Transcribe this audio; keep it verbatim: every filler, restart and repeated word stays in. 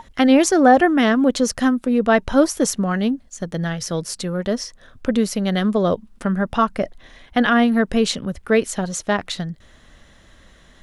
"And here's a letter, ma'am, which has come for you by post this morning," said the nice old stewardess, producing an envelope from her pocket and eyeing her patient with great satisfaction.